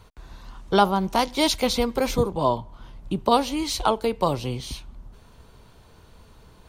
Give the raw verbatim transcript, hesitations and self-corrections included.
L'avantatge és que sempre surt bo, hi posis el que hi posis.